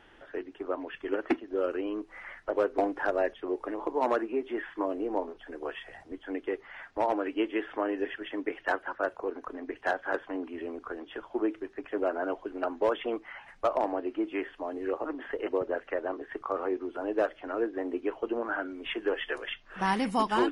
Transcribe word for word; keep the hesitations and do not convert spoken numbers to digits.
خیلی که و مشکلاتی که داریم و باید به اون توجه بکنیم. خب آمادگی جسمانی ما میتونه باشه، میتونه که ما آمادگی جسمانی داشته باشیم، بهتر تفکر میکنیم، بهتر تصمیم گیری میکنیم. چه خوبه که به فکر بدن خودمون باشیم و آمادگی جسمانی رو، حالا مثل عبادت کردن، مثل کارهای روزانه در کنار زندگی خودمون همیشه داشته باشیم. بله واقعا